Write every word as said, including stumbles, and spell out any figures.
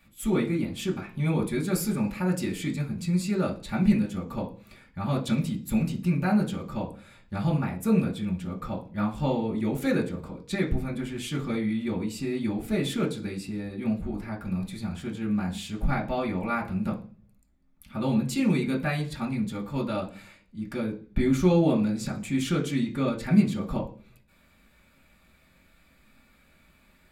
做一个演示吧，因为我觉得这四种它的解释已经很清晰了，产品的折扣，然后整体总体订单的折扣，然后买赠的这种折扣，然后邮费的折扣，这部分就是适合于有一些邮费设置的一些用户，他可能就想设置满十块包邮啦等等。好的，我们进入一个单一场景折扣的一个，比如说我们想去设置一个产品折扣，